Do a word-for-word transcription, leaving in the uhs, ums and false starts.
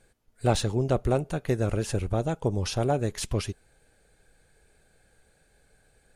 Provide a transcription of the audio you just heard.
La segunda planta queda reservada como sala de exposiciones.